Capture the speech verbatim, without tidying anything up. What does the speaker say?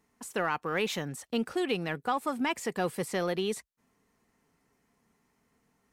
their operations, including their Gulf of Mexico facilities,